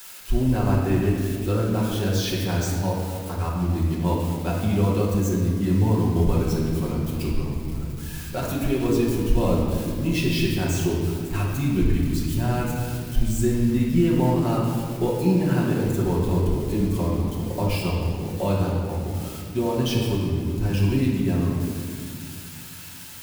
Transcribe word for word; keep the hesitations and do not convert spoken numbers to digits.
تو اون نود دقیقه دارن بخشی از شکست‌ها، عقب‌موندگی‌ها و ایرادات زندگی ما رو مبارزه می‌کنن تو جبران می‌کنن. وقتی توی بازی فوتبال میشه شکست رو تبدیل به پیروزی کرد، تو زندگی ما هم با این همه ارتباطات و امکانات و آشناها و آدم‌ها و دانش خودمون و تجربه دیگران